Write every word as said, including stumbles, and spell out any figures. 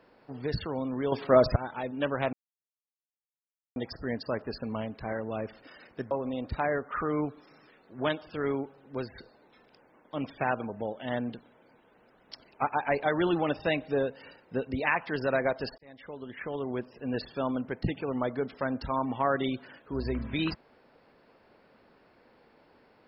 visceral and real for us. I, I've never had an experience like this in my entire life. The when the entire crew went through was unfathomable, and I, I, I really want to thank the, the the actors that I got to stand shoulder to shoulder with in this film. In particular, my good friend Tom Hardy, who is a beast.